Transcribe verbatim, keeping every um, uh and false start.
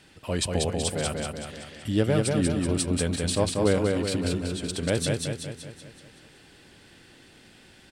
og i sportens verden, i erhvervslivet hos den danske softwarevirksomhed Systematic,